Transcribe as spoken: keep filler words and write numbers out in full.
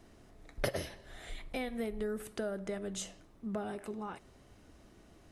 And they nerfed the damage by like a lot.